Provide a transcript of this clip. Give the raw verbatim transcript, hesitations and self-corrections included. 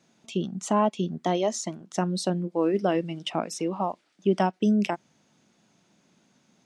田沙田第一城浸信會呂明才小學，要搭邊架